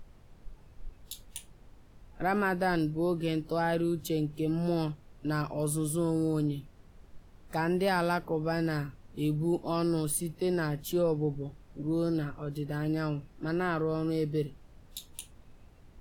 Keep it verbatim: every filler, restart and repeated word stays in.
Ramadan bụ oge ntụgharị uche nke mmụọ na ọzụzụ onwe onye, ka ndị Alakụba na-ebu ọnụ site na chi ọbụbọ ruo na ọdịda anyanwụ ma na-arụ ọrụ ebere.